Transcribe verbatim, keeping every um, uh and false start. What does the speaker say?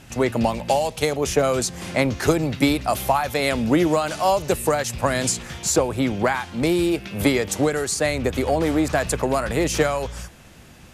week among all cable shows and couldn't beat a five a m rerun of The Fresh Prince, so he rapped me via Twitter saying that the only reason I took a run at his show